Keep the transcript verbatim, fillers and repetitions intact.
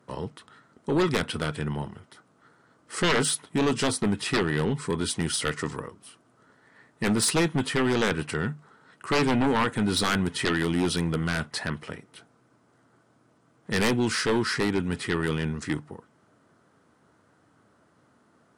bolt, but we'll get to that in a moment. First, you'll adjust the material for this new stretch of roads. In the Slate Material Editor, create a new arc and design material using the matte template. Enable Show Shaded Material in Viewport.